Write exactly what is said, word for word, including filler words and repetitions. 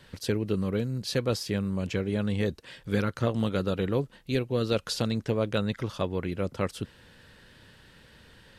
Ցերուդնորեն Սեբաստիան Մաջարյանի հետ վերականգնումը կատարելով երկու հազար քսանհինգ թվականի գլխավոր իրադարձություն